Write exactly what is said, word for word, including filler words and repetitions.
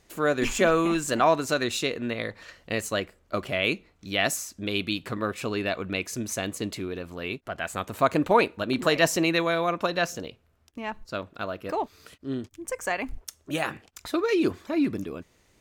for other shows and all this other shit in there. And it's like, okay, yes, maybe commercially that would make some sense intuitively, but that's not the fucking point. Let me play right. Destiny the way I want to play Destiny. Yeah. So I like it. Cool. Mm. It's exciting. Yeah. So what about you? How you been doing?